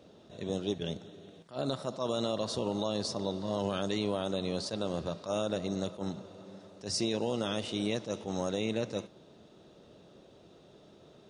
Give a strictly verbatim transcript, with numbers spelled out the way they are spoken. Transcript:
ابن ربعي قال خطبنا رسول الله صلى الله عليه وعلى آله وسلم فقال إنكم تسيرون عشيتكم وليلتكم